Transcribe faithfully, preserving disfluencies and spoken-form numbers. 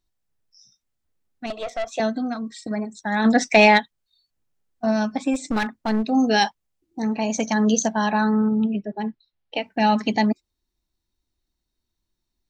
Media sosial tuh nggak sebanyak sekarang. Terus kayak uh, apa sih, smartphone tuh nggak yang kayak secanggih sekarang gitu kan. Kayak kalau kita mis-